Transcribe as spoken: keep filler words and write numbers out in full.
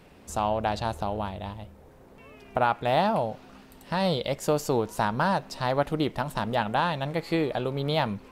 เซาดาชาเซาไวได้ปรับแล้วให้ Exosuit สามารถใช้วัตถุดิบทั้งสามอย่างได้นั่นก็คืออลูมิเนียม